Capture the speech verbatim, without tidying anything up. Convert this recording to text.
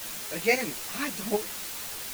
Again, I don't